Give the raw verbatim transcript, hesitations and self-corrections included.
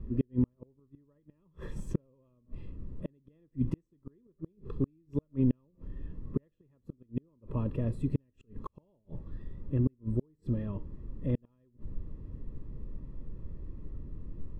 I'm giving my overview right now. So, um, and again, if you disagree with me, please let me know. We actually have something new on the podcast. You can actually call and leave a voicemail, and I